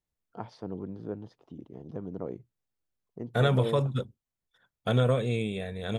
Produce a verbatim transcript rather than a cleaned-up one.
احسن وبالنسبه لناس كتير، يعني ده من رايي. انت انا رايك؟ بفضل انا رايي يعني انا